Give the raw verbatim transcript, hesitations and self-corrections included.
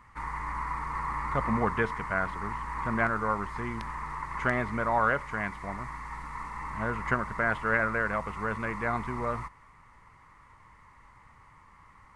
A couple more disc capacitors. Come down here to our receive transmit R F transformer. Now, there's a trimmer capacitor added there to help us resonate down to uh,